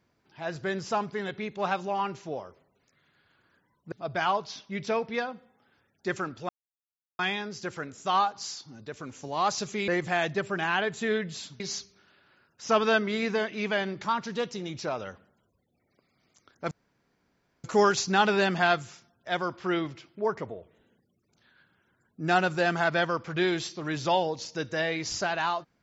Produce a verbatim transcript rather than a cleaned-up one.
has been something that people have longed for. About utopia, different plans, different thoughts, different philosophies. They've had different attitudes, some of them either even contradicting each other. Of course, none of them have ever proved workable. None of them have ever produced the results that they set out